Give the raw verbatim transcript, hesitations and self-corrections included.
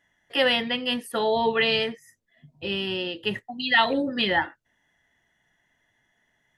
que venden en sobres, eh, que es comida húmeda.